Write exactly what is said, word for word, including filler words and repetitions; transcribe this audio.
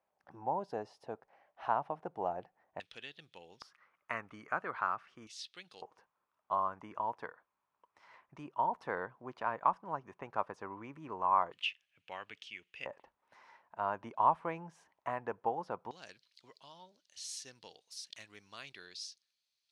Moses took half of the blood and put it in bowls, and the other half he sprinkled on the altar. The altar, which I often like to think of as a really large barbecue pit, uh, the offerings and the bowls of blood were all symbols and reminders